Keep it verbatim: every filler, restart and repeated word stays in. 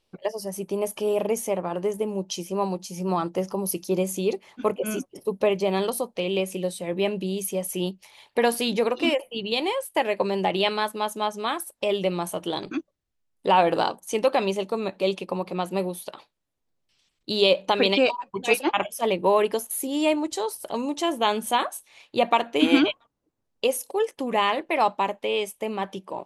O sea, sí tienes que reservar desde muchísimo, muchísimo antes, como si quieres ir, porque sí Mm. se súper llenan los hoteles y los Airbnbs y así. Pero sí, yo creo que si vienes, te recomendaría más, más, más, más el de Mazatlán, la verdad. Siento que a mí es el, come- el que como que más me gusta. Y eh, también hay Porque como muchos bailan. carros alegóricos. Sí, hay muchos, hay muchas danzas y aparte Ujú. es cultural, pero aparte es temático.